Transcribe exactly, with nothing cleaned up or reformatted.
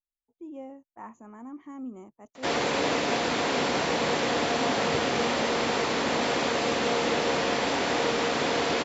دیگه بحث منم همینه. پس